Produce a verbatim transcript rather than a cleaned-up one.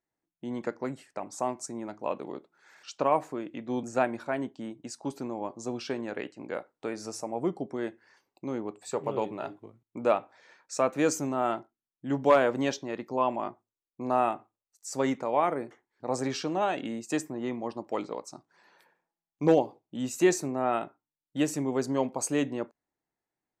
И никаких там санкций не накладывают. Штрафы идут за механики искусственного завышения рейтинга. То есть за самовыкупы, ну и вот все подобное. Ну, да. Соответственно, любая внешняя реклама на свои товары разрешена, и, естественно, ей можно пользоваться. Но, естественно, если мы возьмем последнее